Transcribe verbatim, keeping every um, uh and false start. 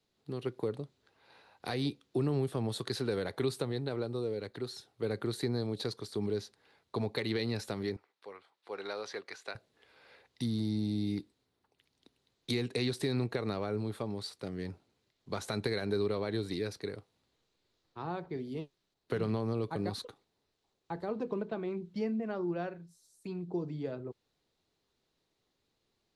No recuerdo. Hay uno muy famoso que es el de Veracruz también, hablando de Veracruz. Veracruz tiene muchas costumbres como caribeñas también, por, por el lado hacia el que está. Y, y el- ellos tienen un carnaval muy famoso también. Bastante grande, dura varios días, creo. Ah, qué bien. Pero no, no lo Acá, conozco. acá los de Colombia también tienden a durar cinco días.